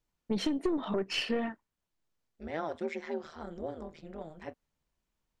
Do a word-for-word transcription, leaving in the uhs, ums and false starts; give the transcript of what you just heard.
米线这么好吃？没有，就是它有很多很多品种，它